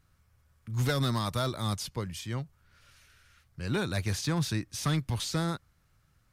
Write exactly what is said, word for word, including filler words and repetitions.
gouvernementale anti-pollution. Mais là, la question, c'est cinq pour cent